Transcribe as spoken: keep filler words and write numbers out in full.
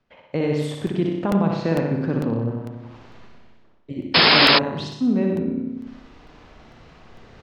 Eee, süpürgelikten başlayarak yukarı doğru. Bir tasarım yapmıştım ve